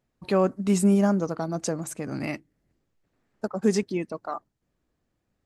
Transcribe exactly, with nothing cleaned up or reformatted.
東京ディズニーランドとかになっちゃいますけどね。とか富士急とか。